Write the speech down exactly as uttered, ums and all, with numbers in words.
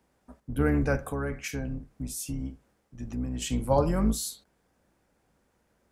During that correction, we see the diminishing volumes.